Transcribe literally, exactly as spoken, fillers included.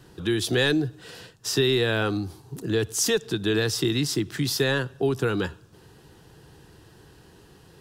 Deux semaines, c'est euh, le titre de la série, c'est « Puissant autrement ».